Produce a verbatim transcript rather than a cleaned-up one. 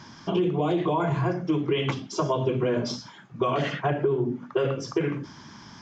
wondering why God had to print some of the prayers. God had to, the Spirit